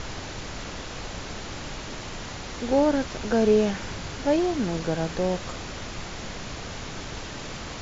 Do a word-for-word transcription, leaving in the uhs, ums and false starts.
город горе военный городок.